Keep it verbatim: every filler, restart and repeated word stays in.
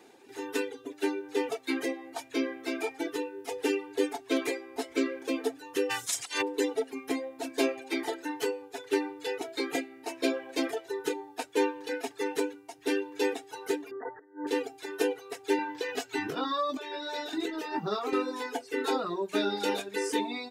Nobody knows, nobody seems